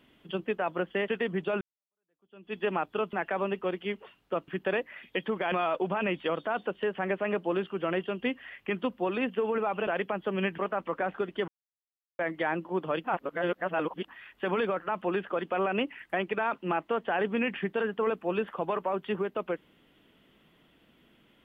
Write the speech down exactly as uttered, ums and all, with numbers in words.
से विजुअल जे मात्र नाकाबंदी करके भितर एठू उभा नहीं अर्थात से सांगे सांगे पुलिस को जनई किंतु पुलिस जो भाव में चार पांच मिनिट प्रकाश करके गैंग को धरिक से भली घटना पुलिस कर पारानी कहीं मात्र चार मिनिट भितर जो पुलिस खबर पाउची हुए तो